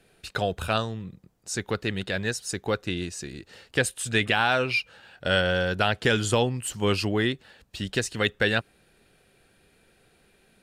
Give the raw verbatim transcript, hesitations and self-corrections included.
puis comprendre c'est quoi tes mécanismes, c'est quoi tes... C'est, qu'est-ce que tu dégages, euh, dans quelle zone tu vas jouer, puis qu'est-ce qui va être payant.